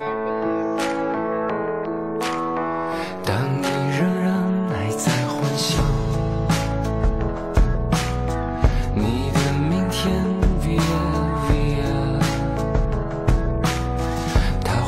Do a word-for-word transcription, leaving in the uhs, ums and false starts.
当你仍然还在幻想你的明天 via via， 他